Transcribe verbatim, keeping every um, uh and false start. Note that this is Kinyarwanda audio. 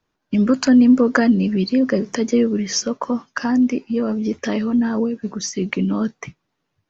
Imbuto n'imboga ni ibiribwa bitajya bibura isoko kandi iyo wabyitayeho nawe bigusiga inote